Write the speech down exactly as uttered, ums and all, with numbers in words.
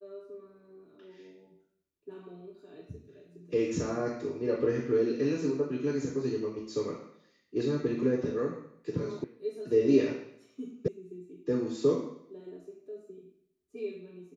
Exacto. Mira, por ejemplo, él, él la segunda película que sacó se llama Midsommar. Y es una película de terror que transcurre de día. ¿Te gustó?